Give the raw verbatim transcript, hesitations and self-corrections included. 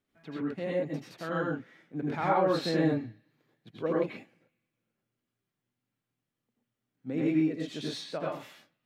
to repent and to turn, and the power of sin is broken. Maybe it's just stuff